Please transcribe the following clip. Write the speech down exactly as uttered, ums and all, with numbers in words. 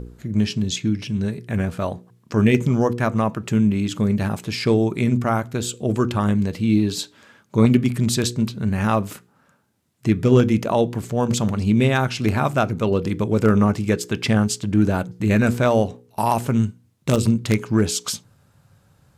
recognition is huge in the N F L. For Nathan Rourke to have an opportunity, he's going to have to show in practice over time that he is going to be consistent and have the ability to outperform someone. He may actually have that ability, but whether or not he gets the chance to do that, the N F L often doesn't take risks.